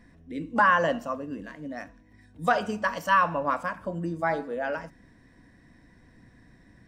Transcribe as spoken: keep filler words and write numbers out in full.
đến ba lần so với gửi lãi ngân hàng. Vậy thì tại sao mà Hòa Phát không đi vay với lãi